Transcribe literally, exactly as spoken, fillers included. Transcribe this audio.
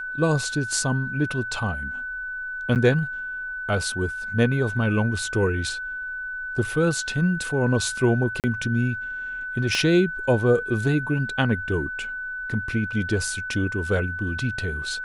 lasted some little time, and then, as with many of my longer stories, the first hint for Nostromo came to me in the shape of a vagrant anecdote, completely destitute of valuable details,